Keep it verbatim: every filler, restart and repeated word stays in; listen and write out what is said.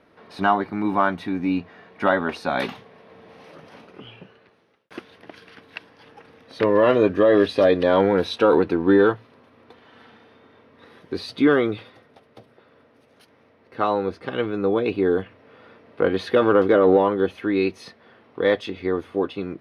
So now we can move on to the driver's side. So we're on to the driver's side now. I'm going to start with the rear. The steering column was kind of in the way here, but I discovered I've got a longer three eighths ratchet here with fourteen